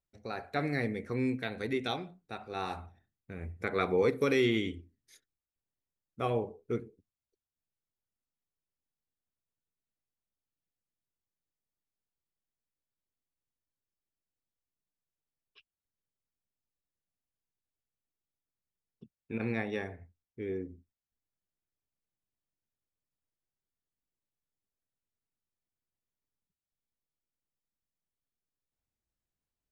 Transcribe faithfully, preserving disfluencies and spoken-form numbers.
Thật là trong ngày mình không cần phải đi tắm, thật là ừ, thật là bổ ích quá đi. Đâu tôi năm ngày dài. Ừ.